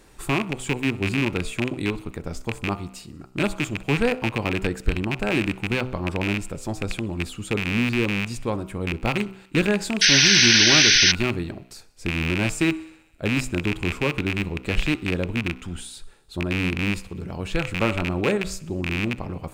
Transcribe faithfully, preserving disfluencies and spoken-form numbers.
Fin pour survivre aux inondations et autres catastrophes maritimes. Mais lorsque son projet, encore à l'état expérimental, est découvert par un journaliste à sensation dans les sous-sols du Muséum d'Histoire naturelle de Paris, les réactions sont vues de loin d'être bienveillantes. C'est lui menacée, Alice n'a d'autre choix que de vivre cachée et à l'abri de tous. Son ami le ministre de la Recherche, Benjamin Wells, dont le nom parlera